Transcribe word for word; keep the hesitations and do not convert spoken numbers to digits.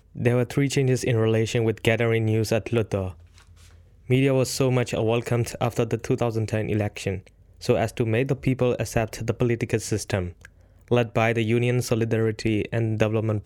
There were three changes in relation with gathering news at Luther. Media was so much welcomed after the two thousand ten election, so as to make the people accept the political system, led by the Union Solidarity and Development